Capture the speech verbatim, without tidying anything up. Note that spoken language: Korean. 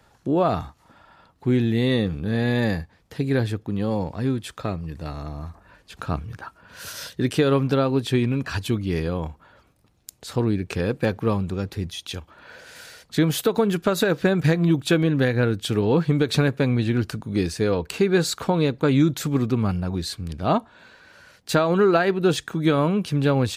우와, 구일님, 네, 택일하셨군요. 아유, 축하합니다. 축하합니다. 이렇게 여러분들하고 저희는 가족이에요. 서로 이렇게 백그라운드가 돼주죠. 지금 수도권 주파수 에프엠 백육 점 일 메가헤르츠로 인백션의 백뮤직을 듣고 계세요. 케이비에스 콩 앱과 유튜브로도 만나고 있습니다. 자, 오늘 라이브 도시 구경 김장호 씨